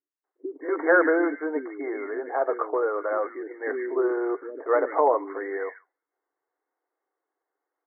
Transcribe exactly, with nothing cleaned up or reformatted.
Two caribous in the queue. They didn't have a clue that I was using their flu to write a poem for you.